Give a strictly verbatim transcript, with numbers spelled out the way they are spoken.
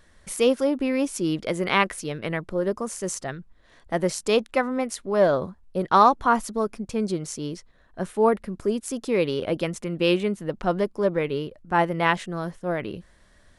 safely be received as an axiom in our political system that the state governments will, in all possible contingencies, afford complete security against invasions of the public liberty by the national authority.